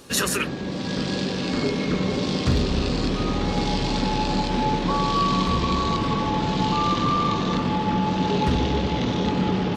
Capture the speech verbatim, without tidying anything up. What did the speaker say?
発射する。